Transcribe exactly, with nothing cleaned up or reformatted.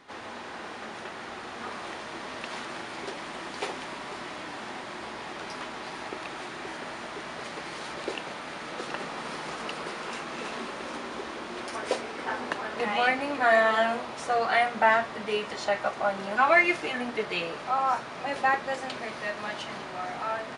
Good morning, ma'am. So, I'm back today to check up on you. How are you feeling today? Oh, my back doesn't hurt that much anymore. Uh,